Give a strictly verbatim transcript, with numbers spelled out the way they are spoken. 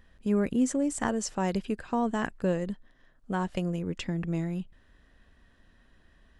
"You are easily satisfied if you call that good," laughingly returned Mary.